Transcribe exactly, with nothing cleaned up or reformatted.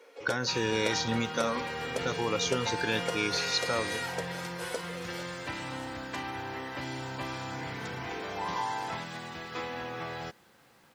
alcance es limitado, la población se cree que es estable.